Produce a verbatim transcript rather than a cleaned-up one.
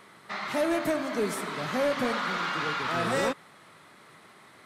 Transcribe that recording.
해외 팬분도 있습니다. 해외 팬분들에게. 아, 해외...